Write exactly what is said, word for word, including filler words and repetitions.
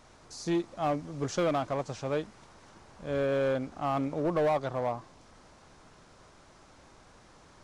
si aan bulshadana aan kala tashaday aan ugu dhawaaqi rabaa